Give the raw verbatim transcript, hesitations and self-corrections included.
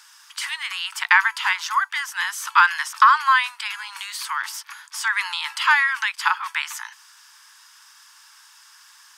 opportunity to advertise your business on this online daily news source serving the entire Lake Tahoe Basin.